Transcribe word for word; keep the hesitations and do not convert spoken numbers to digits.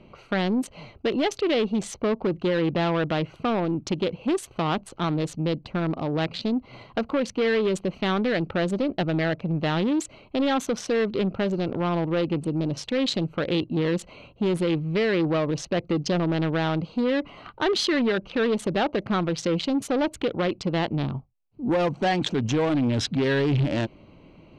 friends, but yesterday he spoke with Gary Bauer by phone to get his thoughts on this midterm election. Of course, Gary is the founder and president of American Values, and he also served in President Ronald Reagan's administration for eight years. He is a very well-respected gentleman around here. I'm sure you're curious about their conversation, so let's get right to that now. Well, thanks for joining us, Gary. And